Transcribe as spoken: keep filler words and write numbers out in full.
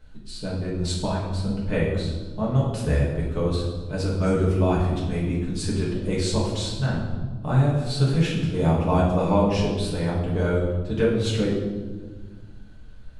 And then the spikes and pegs are not there because, as a mode of life, it may be considered a soft snap. I have sufficiently outlined the hardships they undergo to demonstrate